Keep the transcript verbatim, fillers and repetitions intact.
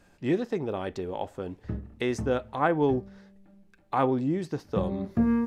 The other thing that I do often is that I will, I will use the thumb